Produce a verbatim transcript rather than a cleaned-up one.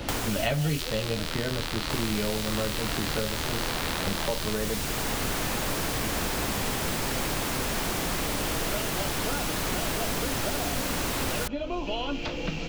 And everything in the pyramid through P E O and emergency services incorporated. Better get a move on.